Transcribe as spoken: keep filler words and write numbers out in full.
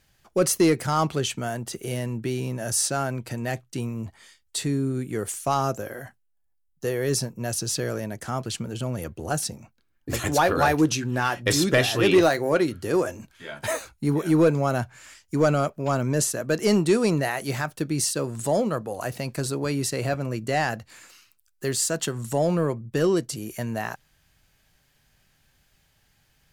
What's the accomplishment in being a son connecting to your father? There isn't necessarily an accomplishment. There's only a blessing. Like, why? Correct. Why would you not do Especially, that? It'd be like, what are you doing? Yeah, you yeah. you wouldn't want to. You want to want to miss that. But in doing that, you have to be so vulnerable. I think because the way you say Heavenly Dad, there's such a vulnerability in that.